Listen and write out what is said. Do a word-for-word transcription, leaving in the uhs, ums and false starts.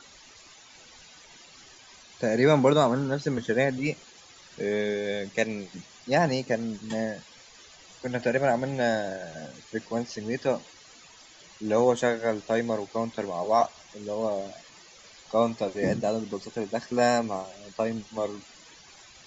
تقريبا برضه عملنا نفس المشاريع دي. آه، كان يعني كان آه، كنا تقريبا عملنا فريكوانسي ميتر اللي هو شغل تايمر وكاونتر مع بعض، اللي هو كاونتر يعد عدد الباصات اللي داخلة مع تايمر